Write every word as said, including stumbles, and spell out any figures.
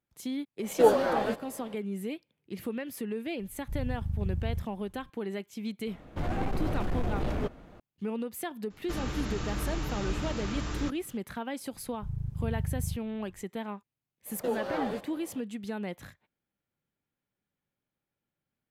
Et si on est en vacances organisées, il faut même se lever à une certaine heure pour ne pas être en retard pour les activités. Tout un programme. Mais on observe de plus en plus de personnes faire le choix d'allier tourisme et travail sur soi, relaxation, et cetera. C'est ce qu'on appelle le tourisme du bien-être.